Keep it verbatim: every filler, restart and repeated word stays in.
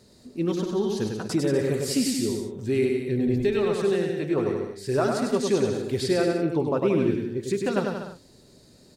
y no se producen. Si en el ejercicio del Ministerio de Relaciones Exteriores se dan situaciones que sean incompatibles, existen las